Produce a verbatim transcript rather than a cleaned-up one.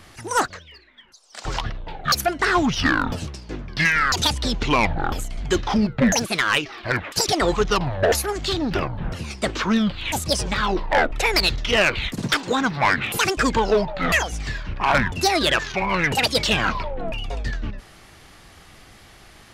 Look! It's from Bowser! The pesky plumbers, the Koopalings and I have taken over the Mushroom Kingdom. The prince is now a permanent guest at one of my seven Koopa hotels. I dare you to find him if you can.